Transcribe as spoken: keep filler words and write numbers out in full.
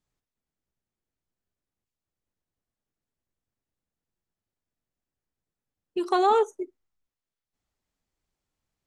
يا خلاص.